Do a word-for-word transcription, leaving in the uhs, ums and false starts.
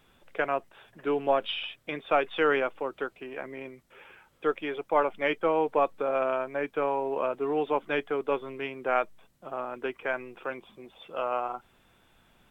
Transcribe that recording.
cannot do much inside Syria for Turkey. I mean, Turkey is a part of NATO, but uh, NATO, uh, the rules of NATO doesn't mean that uh, they can, for instance, uh,